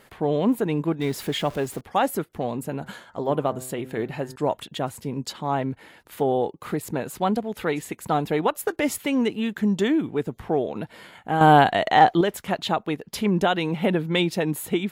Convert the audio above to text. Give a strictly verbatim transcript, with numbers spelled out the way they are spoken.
prawns. And in good news for shoppers, the price of prawns and a lot of other seafood has dropped just in time for Christmas. one double three six nine three. What's the best thing that you can do with a prawn? Uh, uh, let's catch up with Tim Dudding, Head of Meat and Seafood